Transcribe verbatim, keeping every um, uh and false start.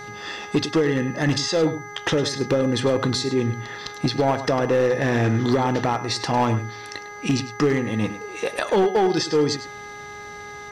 It's brilliant, and it's so close to the bone as well, considering his wife died uh, um, around about this time. He's brilliant in it. All, all the stories